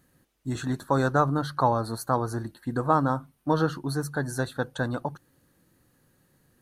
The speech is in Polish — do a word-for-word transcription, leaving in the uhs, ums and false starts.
Jeśli twoja dawna szkoła została zlikwidowana, możesz uzyskać zaświadczenie o